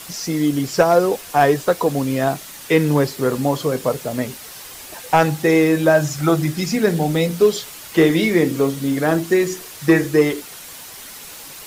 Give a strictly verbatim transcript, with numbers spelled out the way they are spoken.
civilizado a esta comunidad en nuestro hermoso departamento. Ante las, los difíciles momentos que viven los migrantes desde